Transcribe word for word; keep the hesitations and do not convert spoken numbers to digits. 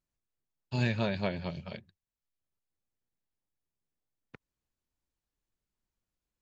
はいはいはいはいはい。